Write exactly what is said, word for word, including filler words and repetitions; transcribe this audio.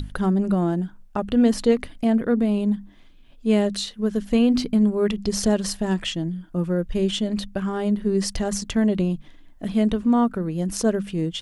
come and gone, optimistic and urbane, yet with a faint inward dissatisfaction over a patient behind whose taciturnity a hint of mockery and subterfuge